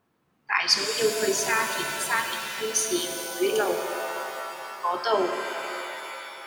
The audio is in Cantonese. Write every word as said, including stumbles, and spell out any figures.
大嫂要去沙田沙田墟市會路嗰度